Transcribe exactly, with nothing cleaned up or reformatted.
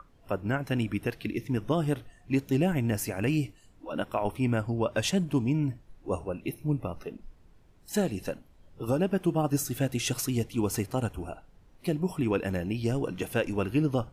قد نعتني بترك الإثم الظاهر لاطلاع الناس عليه، ونقع فيما هو أشد منه وهو الإثم الباطن. ثالثا، غلبة بعض الصفات الشخصية وسيطرتها، كالبخل والأنانية والجفاء والغلظة